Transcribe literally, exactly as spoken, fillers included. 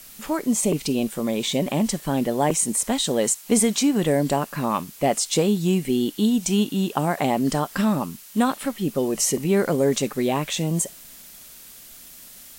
For important safety information and to find a licensed specialist, visit Juvederm dot com. That's J U V E D E R M dot com. Not for people with severe allergic reactions,